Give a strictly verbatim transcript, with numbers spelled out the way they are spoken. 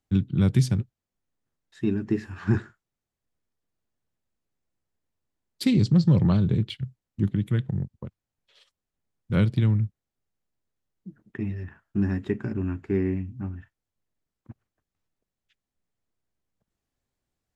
El- la tiza, ¿no? Sí, la tiza. Sí, es más normal, de hecho. Yo creí que era como, bueno, a ver, tira uno. Ok, deja, deja checar una que, a ver.